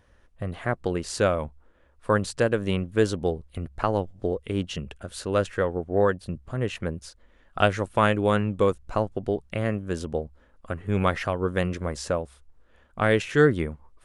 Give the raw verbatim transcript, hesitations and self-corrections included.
And happily so, for instead of the invisible, impalpable agent of celestial rewards and punishments, I shall find one both palpable and visible, on whom I shall revenge myself. I assure you,